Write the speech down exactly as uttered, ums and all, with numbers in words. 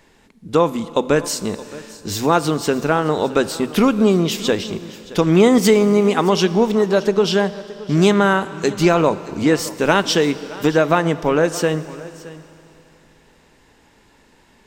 Dowid obecnie, z władzą centralną obecnie, trudniej niż wcześniej. To między innymi, a może głównie dlatego, że nie ma dialogu. Jest raczej wydawanie poleceń,